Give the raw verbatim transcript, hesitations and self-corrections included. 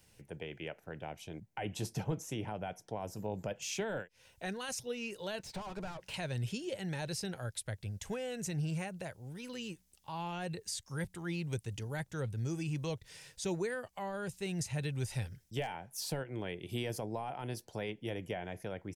the baby up for adoption. I just don't see how that's plausible, but sure. And lastly, let's talk about Kevin. He and Madison are expecting twins, and he had that really odd script read with the director of the movie he booked. So where are things headed with him? Yeah, certainly. He has a lot on his plate. Yet again, I feel like we